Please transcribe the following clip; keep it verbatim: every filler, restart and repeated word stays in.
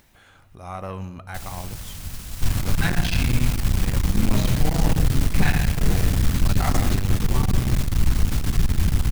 A lot of them alcoholics.